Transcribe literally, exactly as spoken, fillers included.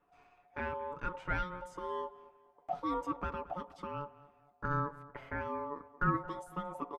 I'm trying to paint a better picture of how all these things that we